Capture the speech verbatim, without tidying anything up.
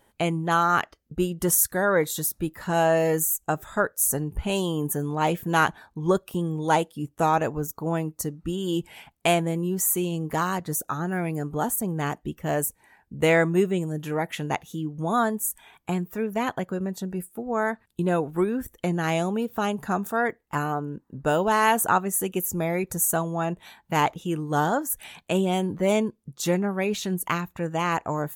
and not be discouraged just because of hurts and pains and life not looking like you thought it was going to be. And then you seeing God just honoring and blessing that because they're moving in the direction that he wants. And through that, like we mentioned before, you know, Ruth and Naomi find comfort. Um, Boaz obviously gets married to someone that he loves. And then generations after that, or